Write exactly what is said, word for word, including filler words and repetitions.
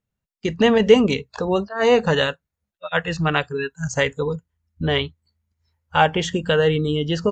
कितने में देंगे? तो बोलता है एक हजार। तो आर्टिस्ट मना कर देता है साहित्य को। नहीं, आर्टिस्ट की कदर ही नहीं है। जिसको